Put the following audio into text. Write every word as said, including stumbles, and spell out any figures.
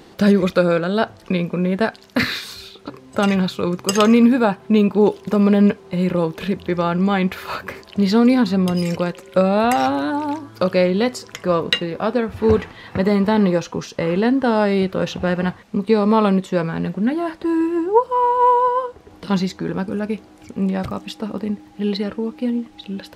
Tai juustohöylällä niinku niitä. Tää on niin hassua, mutta kun se on niin hyvä niinku tommonen, ei roadtrippi vaan mindfuck. Niin se on ihan semmonen niinku, että okei, okay, let's go to the other food. Mä tein tän joskus eilen tai toissapäivänä. Mut joo, mä aloin nyt syömään ennen kuin ne jäähtyy. Tää on siis kylmä kylläkin. Jääkaapista otin edellisiä ruokia, niin sillä